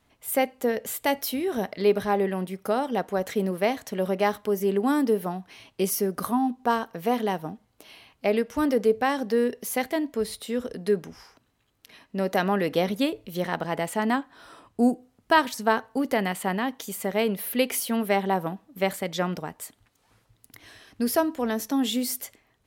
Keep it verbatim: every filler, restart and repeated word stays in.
Cette stature, les bras le long du corps, la poitrine ouverte, le regard posé loin devant et ce grand pas vers l'avant, est le point de départ de certaines postures debout, notamment le guerrier, Virabhadrasana, ou Parshva Uttanasana, qui serait une flexion vers l'avant, vers cette jambe droite. Nous sommes pour l'instant juste